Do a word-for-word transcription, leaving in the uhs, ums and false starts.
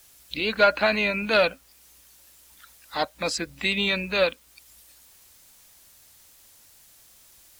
એ ગાથાની અંદર આત્મસિદ્ધિની અંદર